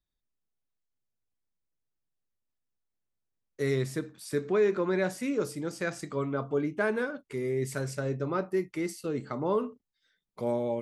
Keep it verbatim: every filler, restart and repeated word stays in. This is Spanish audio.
Eh, se, se puede comer así o si no se hace con napolitana, que es salsa de tomate, queso y jamón,